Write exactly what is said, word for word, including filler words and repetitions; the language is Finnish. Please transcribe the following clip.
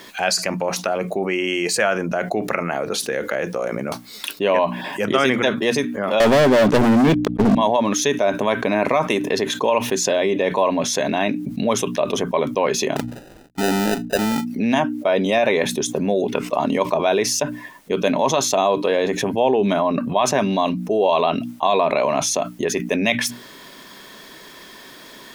äsken postaili kuvia Seatin tai Cupra-näytöstä, joka ei toiminut. Joo, ja, ja, ja sitten niin sit, Volvo on tehnyt nyt, mä oon huomannut sitä, että vaikka ne ratit esimerkiksi Golfissa ja I D kolme ja näin muistuttaa tosi paljon toisiaan, niin näppäinjärjestystä muutetaan joka välissä, joten osassa autoja esimerkiksi volume on vasemman puolan alareunassa ja sitten next